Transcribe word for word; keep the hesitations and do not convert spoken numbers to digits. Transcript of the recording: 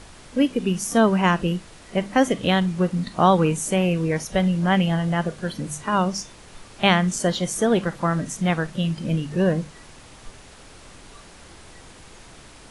We could be so happy if Cousin Ann wouldn't always say we are spending money on another person's house, and such a silly performance never came to any good.